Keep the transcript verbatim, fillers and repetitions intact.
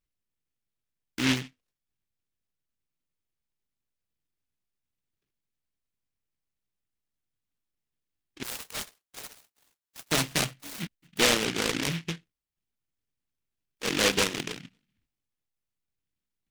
مم. جامد والله. والله جامد.